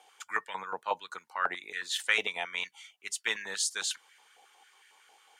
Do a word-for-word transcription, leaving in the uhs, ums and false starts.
grip on the Republican Party is fading. I mean, it's been this this